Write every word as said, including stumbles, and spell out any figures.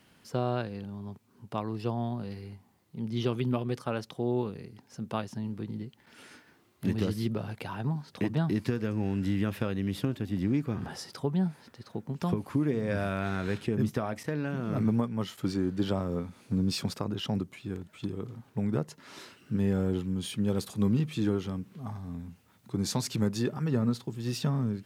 Ça et on en on parle aux gens et il me dit: «J'ai envie de me remettre à l'astro» et ça me paraissait une bonne idée. Et moi j'ai dit: «Bah carrément, c'est trop et, bien». Et toi, on dit: «Viens faire une émission» et toi tu dis oui quoi. Bah c'est trop bien, j'étais trop content. Trop cool. Et euh, avec euh, Mister Axel là euh... ah, moi, moi je faisais déjà euh, une émission Star des Champs depuis, euh, depuis euh, longue date, mais euh, je me suis mis à l'astronomie et puis euh, j'ai un, un connaissance qui m'a dit: «Ah mais il y a un astrophysicien